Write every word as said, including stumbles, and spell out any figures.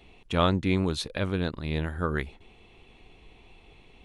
John Dean was evidently in a hurry.